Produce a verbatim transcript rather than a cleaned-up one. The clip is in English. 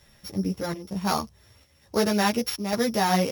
and be thrown into hell, where the maggots never die